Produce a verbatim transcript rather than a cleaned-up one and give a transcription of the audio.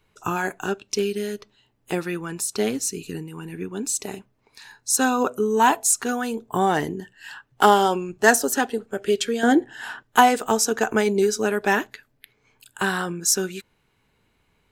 are updated every Wednesday, so you get a new one every Wednesday. So lots going on. Um, that's what's happening with my Patreon. I've also got my newsletter back. Um, so if you